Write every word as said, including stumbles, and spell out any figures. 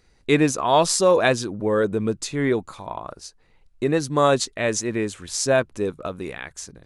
It is also, as it were, the material cause, inasmuch as it is receptive of the accident.